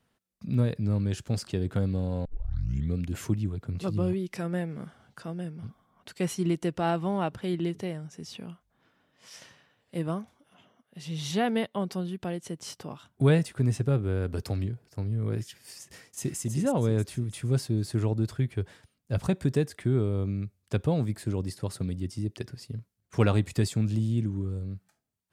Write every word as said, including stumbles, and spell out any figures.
Ouais, non, mais je pense qu'il y avait quand même un minimum de folie, ouais, comme tu bah dis. Bah oui, quand même, quand même. En tout cas, s'il l'était pas avant, après il l'était, hein, c'est sûr. Eh ben, j'ai jamais entendu parler de cette histoire. Ouais, tu connaissais pas, bah, bah tant mieux, tant mieux. Ouais. C'est, c'est bizarre, c'est, ouais. C'est, tu, tu vois ce, ce genre de truc. Après, peut-être que euh, t'as pas envie que ce genre d'histoire soit médiatisée, peut-être aussi. Pour la réputation de l'île ou. Euh...